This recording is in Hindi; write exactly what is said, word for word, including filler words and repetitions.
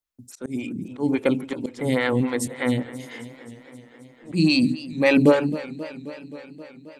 सही। दो विकल्प जो बचे हैं उनमें से हैं बी मेलबर्न,